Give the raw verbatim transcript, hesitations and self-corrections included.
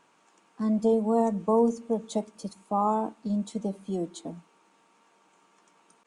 And they were both projected far into the future.